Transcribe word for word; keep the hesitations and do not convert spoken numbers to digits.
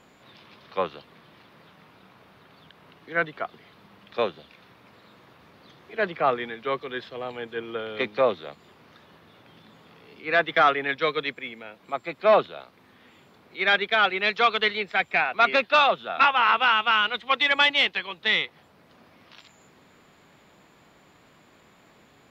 Cosa? I radicali. Cosa? I radicali nel gioco del salame del... Che cosa? I radicali nel gioco di prima. Ma che cosa? I radicali nel gioco degli insaccati. Ma che cosa? Ma va, va, va, non si può dire mai niente con te.